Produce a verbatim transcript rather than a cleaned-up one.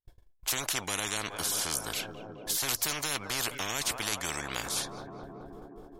Çünkü Baragan ıssızdır. Sırtında bir ağaç bile görülmez.